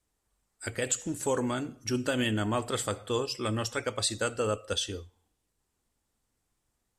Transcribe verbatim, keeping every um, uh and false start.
Aquests conformen, juntament amb altres factors, la nostra capacitat d'adaptació.